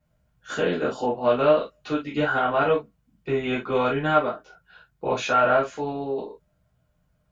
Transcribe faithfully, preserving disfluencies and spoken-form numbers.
خیلی خوب، حالا تو دیگه همه رو به یه گاری نبند. با شرف و